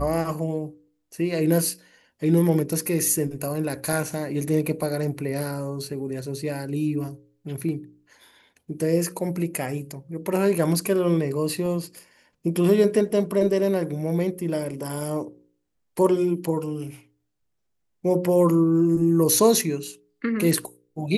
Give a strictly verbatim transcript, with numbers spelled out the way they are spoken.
trabajo, sí, hay unas, hay unos momentos que es sentado en la casa y él tiene que pagar empleados, seguridad social, IVA, en fin. Entonces es complicadito. Yo por eso digamos que los negocios, incluso yo intenté emprender en algún momento y la verdad, por, el- por, como por los socios que Ujú. escogí,